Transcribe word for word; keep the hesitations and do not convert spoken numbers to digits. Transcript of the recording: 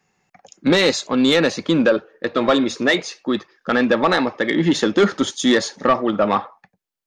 Mees on nii enesekindel, et on valmis näitsikuid ka nende vanematega ühiselt õhtust süües rahuldama.